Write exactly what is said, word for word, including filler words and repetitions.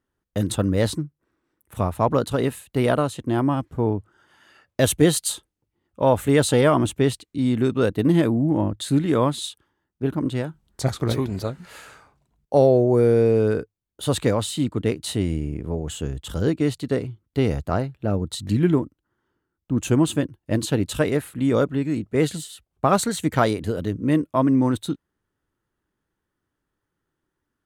Anton Madsen fra Fagbladet tre F. Det er der at sætte nærmere på asbest og flere sager om asbest i løbet af denne her uge og tidligere også. Velkommen til jer. Tak skal du have. Tusind tak. Og øh, så skal jeg også sige goddag til vores øh, tredje gæst i dag. Det er dig, Laurits Lillelund. Du er tømmersvend, ansat i tre F lige i øjeblikket i et barsels, barselsvikariat, hedder det, men om en måneds tid.